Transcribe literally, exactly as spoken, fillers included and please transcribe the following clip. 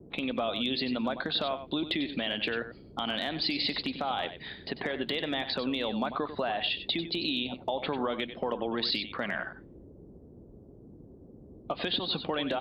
talking about using the Microsoft Bluetooth Manager on an M C sixty-five to pair the Datamax O'Neil MicroFlash two T E Ultra Rugged Portable Receipt Printer. Official supporting